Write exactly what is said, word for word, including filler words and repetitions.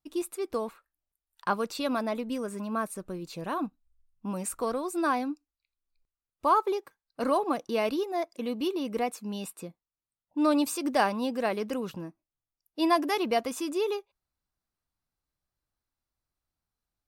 из цветов. А вот чем она любила заниматься по вечерам, мы скоро узнаем. Павлик, Рома и Арина любили играть вместе. Но не всегда они играли дружно. Иногда ребята сидели